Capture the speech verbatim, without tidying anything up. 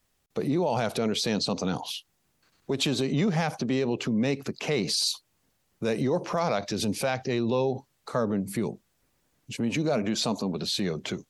But you all have to understand something else, which is that you have to be able to make the case that your product is in fact a low carbon fuel, which means you got to do something with the C O two.